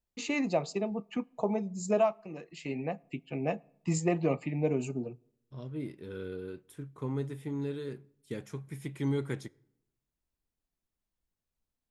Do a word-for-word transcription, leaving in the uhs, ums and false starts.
Bir şey diyeceğim. Senin bu Türk komedi dizileri hakkında şeyin ne? Fikrin ne? Dizileri diyorum, filmleri, özür dilerim. Abi e, Türk komedi filmleri ya çok bir fikrim yok açık.